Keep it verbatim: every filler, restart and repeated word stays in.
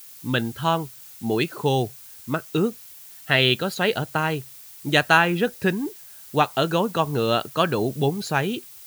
mình thon, mũi khô, mắt ướt, hay có xoáy ở tai, và tai rất thính, hoặc ở gối con ngựa có đủ bốn xoáy,